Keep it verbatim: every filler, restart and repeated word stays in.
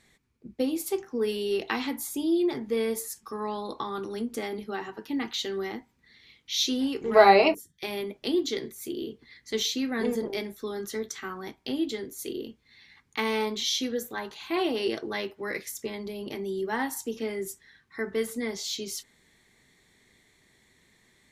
basically, I had seen this girl on LinkedIn who I have a connection with. She runs right. an agency. So she runs mm-hmm. an influencer talent agency. And she was like, hey, like, we're expanding in the U S because her business, she's